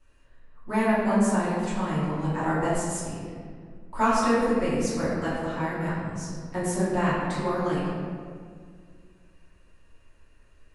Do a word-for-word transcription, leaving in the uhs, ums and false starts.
Ran up one side of the triangle at our best speed. Crossed over the base where it left the higher mountains, and swam back to our lake.